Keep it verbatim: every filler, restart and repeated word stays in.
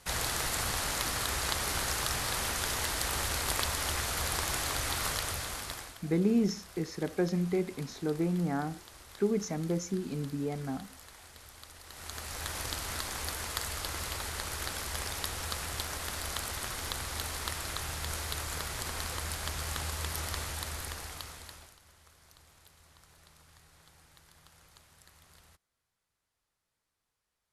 Belize is represented in Slovenia through its embassy in Vienna.